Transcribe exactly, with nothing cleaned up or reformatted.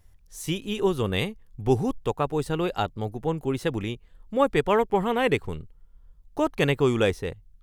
C ই অ’জনে বহুত টকা-পইচালৈ আত্মগোপন কৰিছে বুলি মই পেপাৰত পঢ়া নাই দেখোন। ক'ত কেনেকৈ ওলাইছে?